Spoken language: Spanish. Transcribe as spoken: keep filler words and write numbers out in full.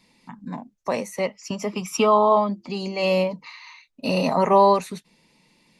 Ah, no, puede ser ciencia ficción, thriller, eh, horror, suspenso.